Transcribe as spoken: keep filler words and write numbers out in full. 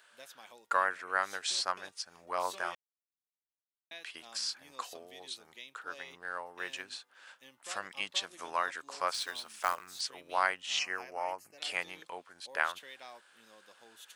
guarded around their summits and well down peaks and cols and curving mural ridges. From each of the larger clusters of fountains, a wide sheer walled canyon opens down